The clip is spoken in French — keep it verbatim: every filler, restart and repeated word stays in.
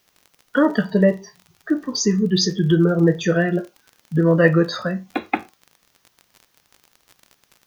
Hein, Tartelett, que pensez-vous de cette demeure naturelle ? demanda Godfrey.